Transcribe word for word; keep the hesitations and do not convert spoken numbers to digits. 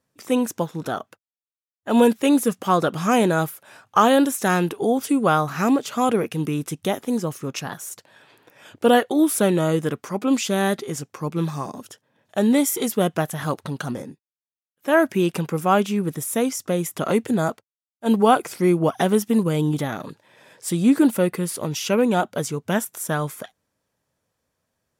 things bottled up. And when things have piled up high enough, I understand all too well how much harder it can be to get things off your chest. But I also know that a problem shared is a problem halved, and this is where BetterHelp can come in. Therapy can provide you with a safe space to open up and work through whatever's been weighing you down, so you can focus on showing up as your best self.